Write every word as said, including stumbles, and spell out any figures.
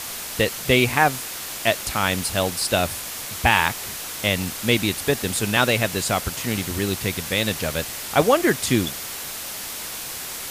that they have at times held stuff back, and maybe it's bit them, so now they have this opportunity to really take advantage of it. I wonder, too,